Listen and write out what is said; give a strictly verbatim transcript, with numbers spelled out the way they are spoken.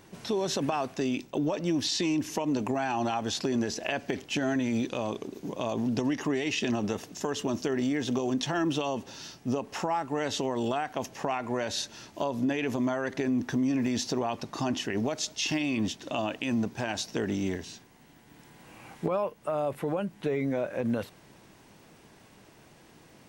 To us about the what you've seen from the ground, obviously, in this epic journey, uh, uh, the recreation of the first one thirty years ago, in terms of the progress or lack of progress of Native American communities throughout the country. What's changed uh, in the past thirty years? Well, uh, for one thing, uh, in the